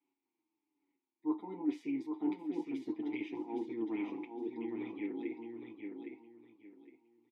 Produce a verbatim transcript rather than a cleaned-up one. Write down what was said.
Brooklyn receives plentiful precipitation all year round, with nearly yearly, nearly yearly.